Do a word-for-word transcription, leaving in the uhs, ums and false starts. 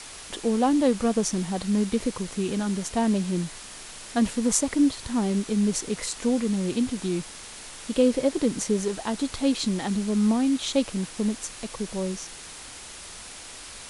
Orlando Brotherson had no difficulty in understanding him, and for the second time in this extraordinary interview he gave evidences of agitation and of a mind shaken from its equipoise.